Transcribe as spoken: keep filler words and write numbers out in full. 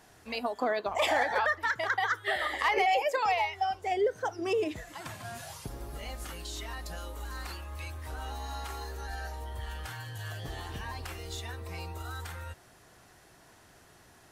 美好 choreograph choreograph I didn't do it. They look at me.